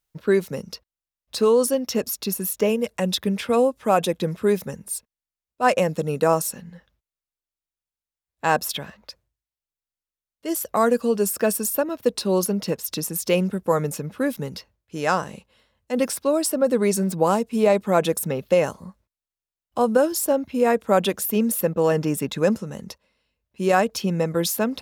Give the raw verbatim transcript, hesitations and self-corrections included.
Improvement: Tools and Tips to Sustain and Control Project Improvements by Anthony Dawson. Abstract. This article discusses some of the tools and tips to sustain performance improvement, P I, and explores some of the reasons why P I projects may fail. Although some P I projects seem simple and easy to implement, P I team members sometimes